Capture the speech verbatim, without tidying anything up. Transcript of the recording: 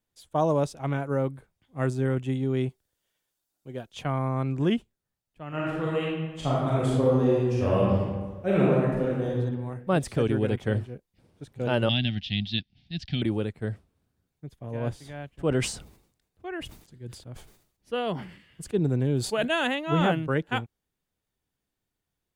follow us. I'm at Rogue R zero G U E. We got Chon Lee. Chon underscore Lee. Chon underscore Lee. Chon. I don't know what your Twitter name is anymore. Mine's Cody Whitaker. Just Cody. I know. I never changed it. It's Cody Whitaker. Let's follow gotcha, us. Gotcha. Twitters. Twitters. That's the good stuff. So let's get into the news. Well, no, hang on. We have breaking. How-